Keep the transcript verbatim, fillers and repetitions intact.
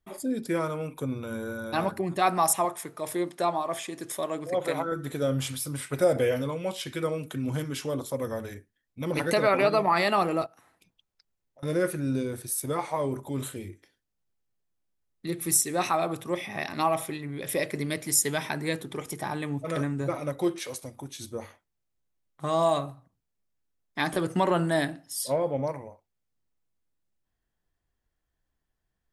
بسيط يعني ممكن يعني آه، ممكن وانت قاعد مع اصحابك في الكافيه بتاع ما اعرفش ايه تتفرج اه في وتتكلم. حاجات دي كده مش بس مش بتابع يعني، لو ماتش كده ممكن مهم شويه اللي اتفرج عليه، انما الحاجات بتتابع رياضة العاديه. معينة ولا لا؟ انا ليا في ال- في السباحه وركوب الخيل. ليك في السباحة بقى بتروح؟ انا اعرف اللي بيبقى في اكاديميات للسباحة ديت وتروح تتعلم انا والكلام لا ده. انا كوتش اصلا، كوتش سباحه. اه، يعني انت بتمرن ناس؟ اه بمرة.